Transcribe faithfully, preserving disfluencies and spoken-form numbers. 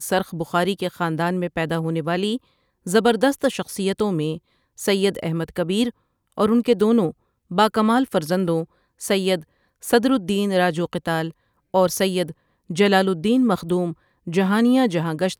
سرخ بخاری کے خاندان میں پیدا ہونے والی زبردست شخصیتوں میں سید احمد کبیر اور ان کے دونوں باکمال فرزندوں سید صدر الدین راجو قتال اور سید جلال الدین مخدوم جہانیاں جہاں گشت